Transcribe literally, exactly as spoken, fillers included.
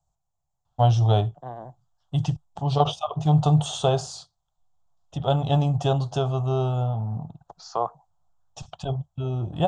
mais joguei. Hum. E tipo, os jogos tinham tanto sucesso. Tipo, a, a Nintendo teve de. Só. Tipo, teve de.